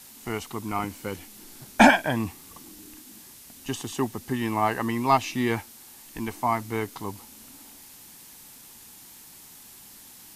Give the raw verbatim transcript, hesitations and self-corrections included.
First Club nine fed. And just a super pigeon like. I mean, last year in the five bird club,